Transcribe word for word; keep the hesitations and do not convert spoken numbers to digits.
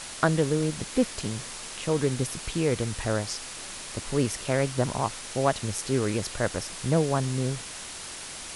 Under Louis the fifteenth, children disappeared in Paris. The police carried them off for what mysterious purpose no one knew.